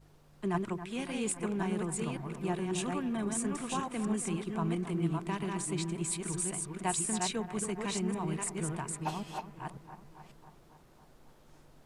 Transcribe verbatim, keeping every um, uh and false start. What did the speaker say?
În apropiere este un aerodrom, iar în jurul meu sunt foarte multe echipamente militare rusești distruse, dar sunt și obuse care nu au explodat.